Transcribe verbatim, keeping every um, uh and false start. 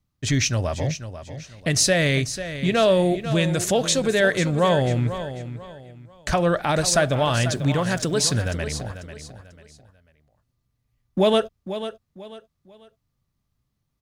Institutional level, and say, you know, when the folks over there in Rome color outside the lines, we don't have to listen to them anymore. Well, it, well, it, well, it, well, it.